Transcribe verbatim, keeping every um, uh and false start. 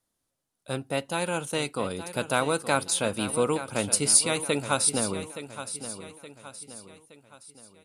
Yn bedair ar ddeg oed gadawodd gartref i fwrw prentisiaeth yng Nghasnewydd.